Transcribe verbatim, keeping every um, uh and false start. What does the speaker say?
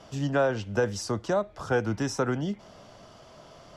Du village d'Avissoka, près de Thessalonique.